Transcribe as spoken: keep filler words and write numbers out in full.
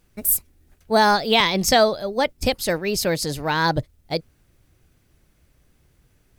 Well, yeah, and so what tips or resources, Rob,